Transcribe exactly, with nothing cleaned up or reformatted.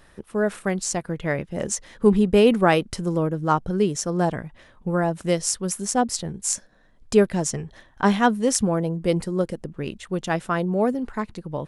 for a French secretary of his, whom he bade write to the Lord of La Palisse a letter, whereof this was the substance. Dear cousin, I have this morning been to look at the breach, which I find more than practicable